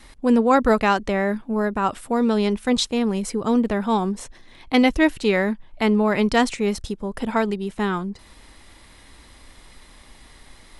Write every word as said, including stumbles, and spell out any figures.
When the war broke out, there were about four million French families who owned their homes, and the thriftier and more industrious people could hardly be found.